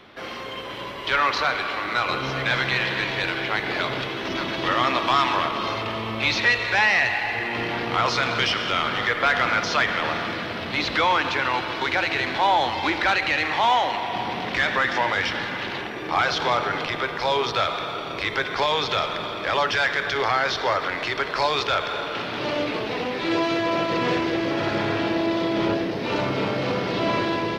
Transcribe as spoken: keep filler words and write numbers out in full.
General Savage from Nellis. The navigator's been hit. I'm trying to help. We're on the bomb run. He's hit bad. I'll send Bishop down. You get back on that site, Miller. He's going, General. We gotta get him home. We've gotta get him home. We can't break formation. High Squadron, keep it closed up. Keep it closed up. Yellow Jacket to High Squadron, keep it closed up.